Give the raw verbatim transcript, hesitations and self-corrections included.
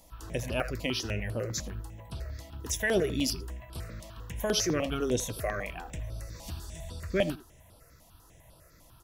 as an application on your home screen. It's fairly easy. First, you want to go to the Safari app. Go ahead and